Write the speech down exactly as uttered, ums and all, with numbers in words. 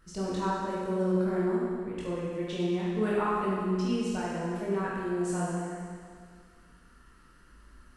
"Don't talk like the Little Colonel," retorted Virginia, who had often been teased by them for not being a Southerner.